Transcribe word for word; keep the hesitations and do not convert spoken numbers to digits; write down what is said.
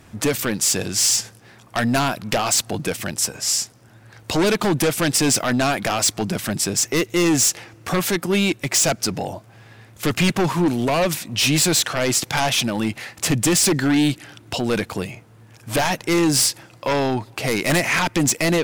differences are not gospel differences. Political differences are not gospel differences. It is perfectly acceptable for people who love Jesus Christ passionately to disagree politically. That is okay. And it happens, and it